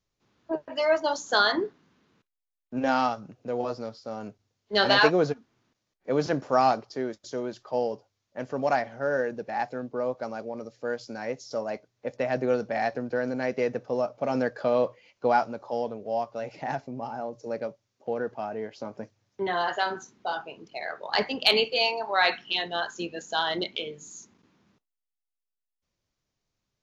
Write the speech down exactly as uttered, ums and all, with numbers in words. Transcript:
There was no sun? Nah, there was no sun. No, and that... I think it was it was in Prague too, so it was cold. And from what I heard, the bathroom broke on like one of the first nights. So like if they had to go to the bathroom during the night, they had to pull up, put on their coat, go out in the cold and walk like half a mile to like a porta potty or something. No, that sounds fucking terrible. I think anything where I cannot see the sun is